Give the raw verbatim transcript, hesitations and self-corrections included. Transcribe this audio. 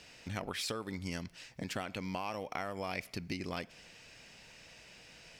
and how we're serving him and trying to model our life to be like